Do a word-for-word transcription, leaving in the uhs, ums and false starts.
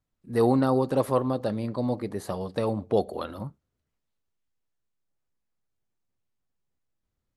de una u otra forma también como que te sabotea un poco, ¿no?